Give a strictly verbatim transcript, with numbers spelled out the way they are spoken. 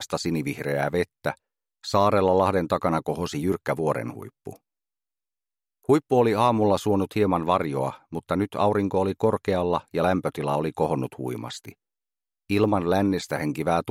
kirkasta sinivihreää vettä, saarella lahden takana kohosi jyrkkä vuorenhuippu. Huippu oli aamulla suonut hieman varjoa, mutta nyt aurinko oli korkealla ja lämpötila oli kohonnut huimasti. Ilman lännestä henkivää